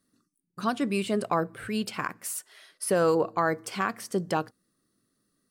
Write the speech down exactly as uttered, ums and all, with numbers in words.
Contributions are pre-tax, so are tax deductible.